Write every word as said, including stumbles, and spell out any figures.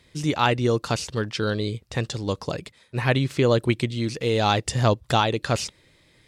does the ideal customer journey tend to look like? And how do you feel like we could use A I to help guide a customer